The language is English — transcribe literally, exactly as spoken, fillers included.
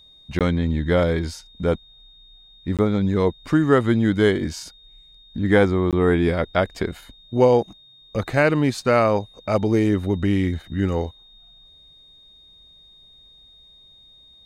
joining you guys that even on your pre-revenue days, you guys were already active. Well, Academy style, I believe, would be, you know,